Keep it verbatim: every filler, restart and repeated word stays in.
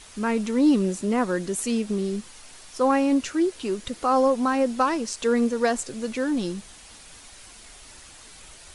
My dreams never deceive me, so I entreat you to follow my advice during the rest of the journey.